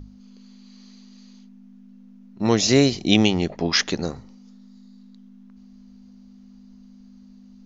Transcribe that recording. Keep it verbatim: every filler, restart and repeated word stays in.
музей имени пушкина